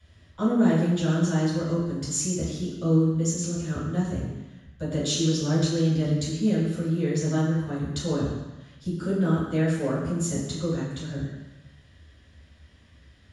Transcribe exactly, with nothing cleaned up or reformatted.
On arriving, John's eyes were opened to see that he owed Missus Lecount nothing, but that she was largely indebted to him for years of unrequited toil. He could not, therefore, consent to go back to her.